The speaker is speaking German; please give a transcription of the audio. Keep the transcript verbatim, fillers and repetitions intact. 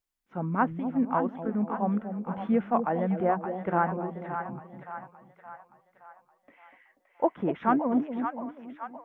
zur massiven Ausbildung kommt und hier vor allem der Granulozyten. Okay, schauen wir uns